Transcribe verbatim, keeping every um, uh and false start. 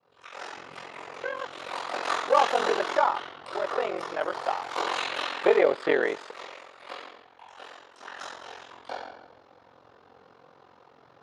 Welcome to the shop, where things never stop. Video series.